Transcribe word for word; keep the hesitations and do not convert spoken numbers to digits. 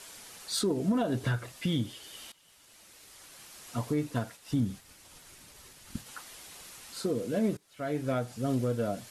So muna da tag P, akwai tag T. So let me try that. Zan gwada